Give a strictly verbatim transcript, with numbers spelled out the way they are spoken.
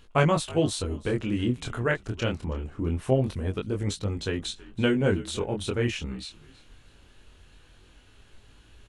I must also beg leave to correct the gentleman who informed me that Livingstone takes no notes or observations.